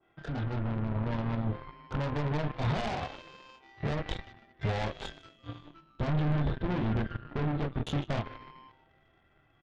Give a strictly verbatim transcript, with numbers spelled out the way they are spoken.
What the hell? What? What? Dungeon number three, but we have to keep up.